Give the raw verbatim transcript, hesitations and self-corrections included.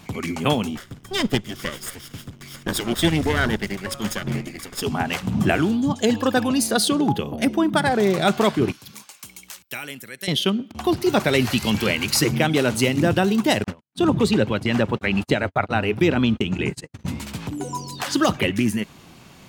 o riunioni. Niente più test. La soluzione ideale per il responsabile di risorse umane. L'alunno è il protagonista assoluto e può imparare al proprio ritmo. Talent Retention? Coltiva talenti con Twenix e cambia l'azienda dall'interno. Solo così la tua azienda potrà iniziare a parlare veramente inglese. Sblocca il business